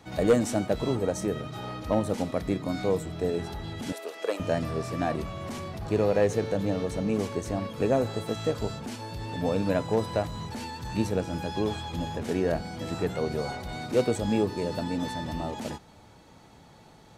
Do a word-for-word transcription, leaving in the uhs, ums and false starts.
allá en Santa Cruz de la Sierra. Vamos a compartir con todos ustedes nuestros treinta años de escenario. Quiero agradecer también a los amigos que se han plegado a este festejo, como Elmer Acosta, Gisela Santa Cruz y nuestra querida Enriqueta Ulloa, y otros amigos que ya también nos han llamado para